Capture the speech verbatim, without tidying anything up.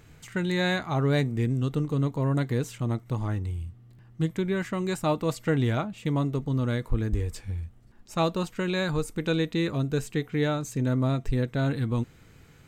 অস্ট্রেলিয়ায় আরও একদিন নতুন কোনো করোনা কেস শনাক্ত হয়নি। ভিক্টোরিয়ার সঙ্গে সাউথ অস্ট্রেলিয়া সীমান্ত পুনরায় খুলে দিয়েছে। সাউথ অস্ট্রেলিয়ায় হসপিটালিটি, অন্ত্যেষ্টিক্রিয়া, সিনেমা, থিয়েটার এবং